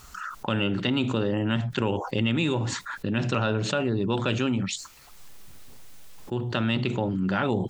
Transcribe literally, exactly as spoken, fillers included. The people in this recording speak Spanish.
con el técnico de nuestros enemigos, de nuestros adversarios, de Boca Juniors, justamente con Gago.